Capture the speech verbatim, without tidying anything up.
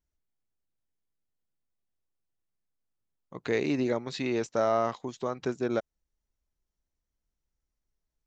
Ok, y digamos si está justo antes de la...